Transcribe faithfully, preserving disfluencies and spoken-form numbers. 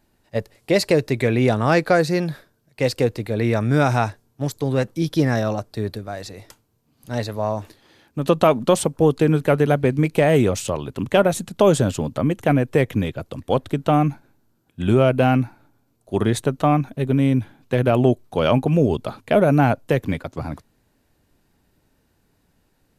Et keskeyttikö liian aikaisin, keskeyttikö liian myöhään, musta tuntuu, että ikinä ei olla tyytyväisiä. Näin se vaan on. No tuossa tota, puhuttiin, nyt käytiin läpi, että mikä ei ole sallittu. Käydään sitten toiseen suuntaan. Mitkä ne tekniikat on? Potkitaan, lyödään, kuristetaan, eikö niin? Tehdään lukkoja. Onko muuta? Käydään nämä tekniikat vähän.